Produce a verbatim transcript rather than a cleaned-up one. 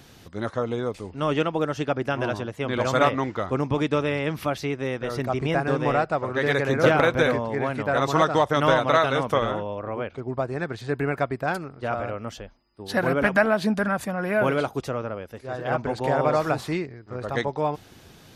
Lo tenías que haber leído tú. No, yo no, porque no soy capitán no, de la selección. Ni pero, lo serás hombre, nunca. Con un poquito de énfasis, de, de sentimiento. De Morata, ¿por qué quieres que interprete? Ya, bueno, que no es una actuación no, teatral no, esto, pero, ¿eh? Robert. ¿Qué culpa tiene? Pero si es el primer capitán. Ya, o sea, pero no sé. Tú, se respetan la, las internacionalidades. Vuelve a escuchar otra vez. Es que, ya, ya, pero poco... es que Álvaro habla así. Entonces tampoco vamos...